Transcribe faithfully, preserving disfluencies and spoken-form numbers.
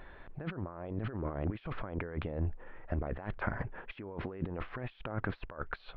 Never mind, never mind, we shall find her again, and by that time she will have laid in a fresh stock of sparks.